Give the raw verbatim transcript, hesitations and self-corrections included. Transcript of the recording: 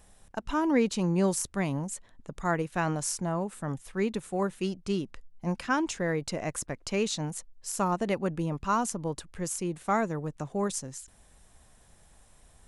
Upon reaching Mule Springs, the party found the snow from three to four feet deep, and contrary to expectations, saw that it would be impossible to proceed farther with the horses.